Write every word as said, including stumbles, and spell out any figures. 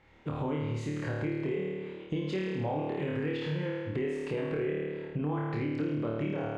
ᱦᱳᱭ ᱦᱤᱸᱥᱤᱫ ᱠᱷᱟᱹᱛᱤᱨ ᱛᱮ ᱤᱧ ᱪᱮᱫ ᱢᱟᱣᱩᱱᱴ ᱮᱵᱷᱟᱨᱮᱥᱴ ᱨᱮ ᱵᱮᱥ ᱠᱮᱢᱯ ᱨᱮ ᱱᱚᱣᱟ ᱴᱨᱤᱯ ᱫᱚᱧ ᱵᱟᱹᱛᱤᱞᱟ?